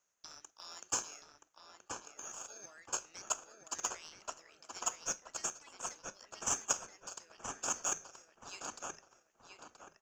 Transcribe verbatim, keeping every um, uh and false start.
onto, onto, for, to meant for, train other individuals, or just plain simple, it makes sense for them to do it versus you to do it, you to do it.